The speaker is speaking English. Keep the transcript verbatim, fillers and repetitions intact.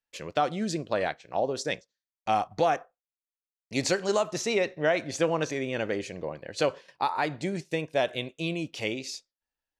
without using play action, all those things. Uh, but you'd certainly love to see it, right? You still want to see the innovation going there. So I, I do think that in any case,